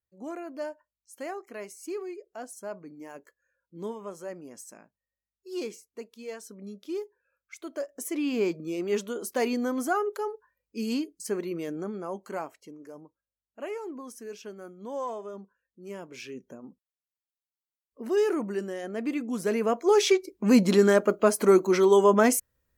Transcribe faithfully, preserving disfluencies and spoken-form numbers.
города стоял красивый особняк нового замеса. Есть такие особняки, что-то среднее между старинным замком и современным наукрафтингом. Район был совершенно новым, необжитым. Вырубленная на берегу залива площадь, выделенная под постройку жилого массива,